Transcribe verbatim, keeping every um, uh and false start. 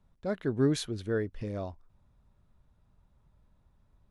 Doctor Bruce was very pale.